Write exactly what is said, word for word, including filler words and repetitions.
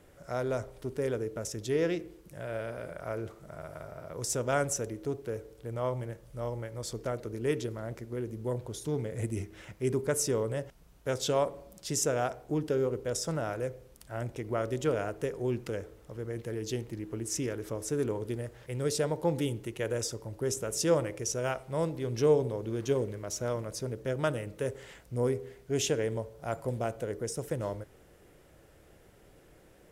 alla tutela dei passeggeri, eh, all'osservanza di tutte le norme, norme non soltanto di legge ma anche quelle di buon costume e di educazione, perciò ci sarà ulteriore personale, anche guardie giurate, oltre ovviamente agli agenti di polizia, alle forze dell'ordine, e noi siamo convinti che adesso con questa azione, che sarà non di un giorno o due giorni, ma sarà un'azione permanente, noi riusciremo a combattere questo fenomeno.